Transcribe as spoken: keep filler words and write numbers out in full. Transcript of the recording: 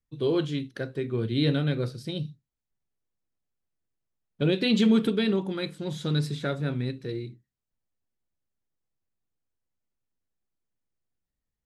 Mudou de categoria, né? Um negócio assim? Eu não entendi muito bem, não, como é que funciona esse chaveamento aí.